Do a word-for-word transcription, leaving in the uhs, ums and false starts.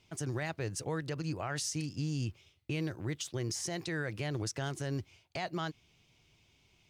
Wisconsin Rapids, or W R C E in Richland Center. Again, Wisconsin at Montana.